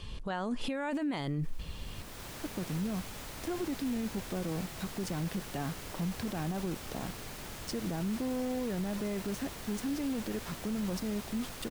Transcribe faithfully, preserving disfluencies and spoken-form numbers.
Well, here are the men. 했거든요. 트럼프 대통령이 곧바로 바꾸지 않겠다. 검토도 안 하고 있다. 즉 남북연합의 그, 사, 그 상징들을 바꾸는 것을 공식적으로